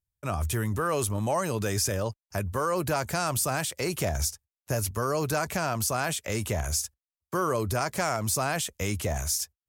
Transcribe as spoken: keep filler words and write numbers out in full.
off during Burrow's Memorial Day sale at burrow.com slash ACAST. That's burrow.com slash ACAST. burrow.com slash ACAST.